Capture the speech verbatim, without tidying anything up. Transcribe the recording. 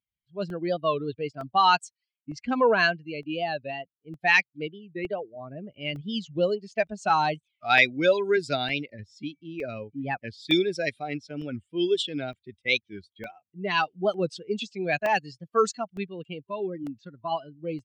This wasn't a real vote. It was based on bots. He's come around to the idea that, in fact, maybe they don't want him, and he's willing to step aside. I will resign as C E O yep. as soon as I find someone foolish enough to take this job. Now, what, what's interesting about that is the first couple people that came forward and sort of raised